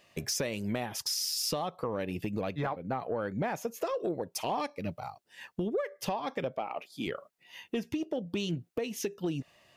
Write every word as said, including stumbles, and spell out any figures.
like saying masks suck or anything like yep. that, not wearing masks. That's not what we're talking about. What we're talking about here is people being basically